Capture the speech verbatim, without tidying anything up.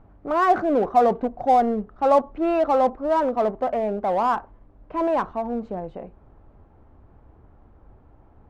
ไม่คือหนูเคารพทุกคนเคารพพี่เคารพเพื่อนเคารพตัวเองแต่ว่าแค่ไม่อยากเข้าห้องเชียร์เฉย